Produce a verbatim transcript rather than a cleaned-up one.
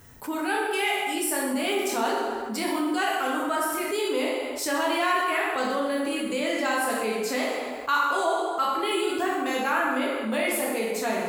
खुर्रम के ई संदेह छल जे हुनकर अनुपस्थिति में शहरयार के पदोन्नति देल जा सकैत छै आ ओ अपने युद्धक मैदान में मरि सकैत छै।